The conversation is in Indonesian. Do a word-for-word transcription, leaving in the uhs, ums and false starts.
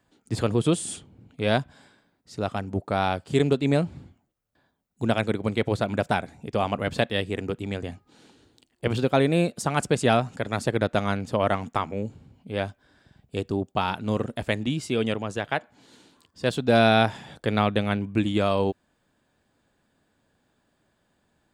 diskon khusus ya. Silakan buka kirim.email. Gunakan kode kupon kepo saat mendaftar. Itu alamat website ya, kirim.email ya. Episode kali ini sangat spesial karena saya kedatangan seorang tamu ya, yaitu Pak Nur Effendi, C E O-nya Rumah Zakat. Saya sudah kenal dengan beliau